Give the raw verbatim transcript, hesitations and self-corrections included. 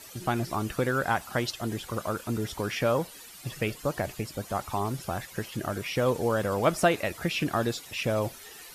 You can find us on Twitter at Christ underscore art underscore show, at Facebook at facebook.com slash Christian Artist Show, or at our website at christian artist show